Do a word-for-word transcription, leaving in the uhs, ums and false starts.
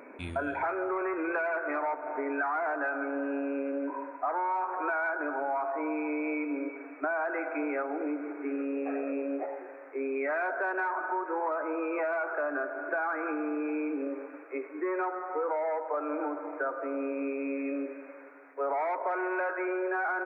الحمد لله رب العالمين الرحمن الرحيم مالك يوم الدين إياك نعبد وإياك نستعين اهدنا الصراط المستقيم صراط الذين